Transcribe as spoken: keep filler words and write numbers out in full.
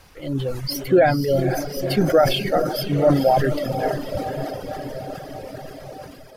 engines, two ambulances, two brush trucks, and one water tender.